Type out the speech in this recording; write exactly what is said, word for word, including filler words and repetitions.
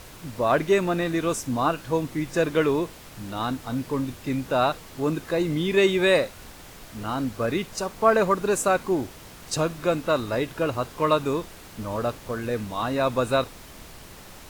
ಬಾಡ್ಗೆ ಮನೇಲಿರೋ smart home ಫೀಚರ್ಗಳು ನಾನ್ ಅನ್ಕೊಂಡಿದ್ಕಿಂತ ಒಂದ್ ಕೈ ಮೀರೇ ಇವೆ. ನಾನ್ ಬರೀ ಚಪ್ಪಾಳೆ ಹೊಡೆದ್ರೆ ಸಾಕು, ಛಗ್ ಅಂತ ಲೈಟ್ಗಳ್ ಹತ್ಕೊಳ್ಳೋದು ನೋಡಕ್ಕೊಳ್ಳೆ ಮಾಯಾ ಬಜಾರ್.